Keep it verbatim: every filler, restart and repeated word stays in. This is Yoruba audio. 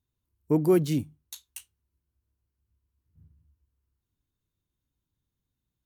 ogójì,